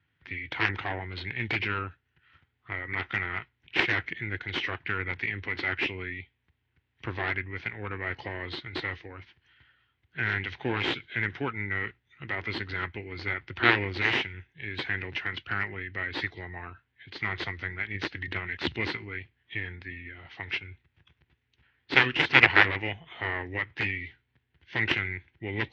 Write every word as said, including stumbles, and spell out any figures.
the time column is an integer. Uh, I'm not going to check in the constructor that the input's actually provided with an order by clause and so forth. And of course, an important note about this example is that the parallelization is handled transparently by S Q L M R. It's not something that needs to be done explicitly in the uh, function. So just at a high level, uh, what the function will look